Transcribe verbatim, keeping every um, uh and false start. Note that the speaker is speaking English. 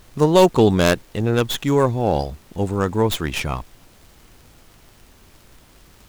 The local met in an obscure hall over a grocery shop.